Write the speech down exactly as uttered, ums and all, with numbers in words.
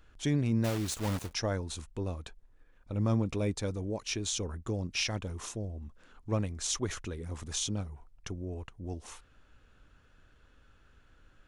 Soon he nosed one of the trails of blood, and a moment later the watchers saw a gaunt shadow form running swiftly over the snow toward Wolf.